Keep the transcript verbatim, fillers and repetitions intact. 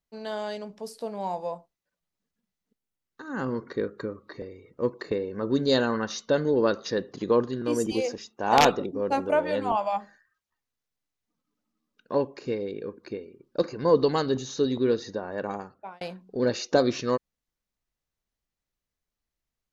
in, in un posto nuovo. Ah, ok, ok, ok, ok, ma quindi era una città nuova, cioè ti ricordi il Sì, nome di questa sì, è città? Ti una ricordi città proprio dove... nuova. Ok, ok, ok, ma domanda giusto di curiosità, era Vai. una città vicino